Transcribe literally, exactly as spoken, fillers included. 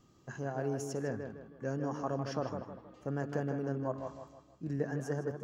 يحيى عليه السلام لأنه حرم شرعا، فما كان من المرأة إلا أن ذهبت